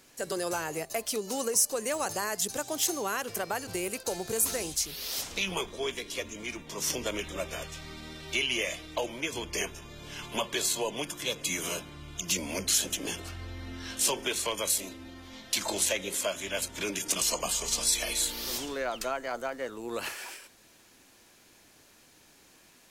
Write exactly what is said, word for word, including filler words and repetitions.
Dona Eulália, é que o Lula escolheu o Haddad para continuar o trabalho dele como presidente. Tem uma coisa que admiro profundamente no Haddad. Ele é, ao mesmo tempo, uma pessoa muito criativa e de muito sentimento. São pessoas assim que conseguem fazer as grandes transformações sociais. Lula é Haddad, Haddad é Lula.